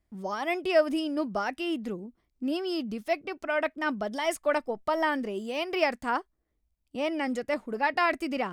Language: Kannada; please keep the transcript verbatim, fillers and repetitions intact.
ವಾರಂಟಿ ಅವಧಿ ಇನ್ನೂ ಬಾಕಿ ಇದ್ರೂ ನೀವ್ ಈ ಡಿಫೆಕ್ಟಿವ್ ಪ್ರಾಡಕ್ಟ್‌ನ ಬದ್ಲಾಯಿಸ್ಕೊಡಕ್ ಒಪ್ಪಲ್ಲ ಅಂದ್ರೆ ಏನ್ರಿ ಅರ್ಥ?! ಏನ್ ನನ್ಜೊತೆ ಹುಡ್ಗಾಟ ಆಡ್ತಿದೀರ?!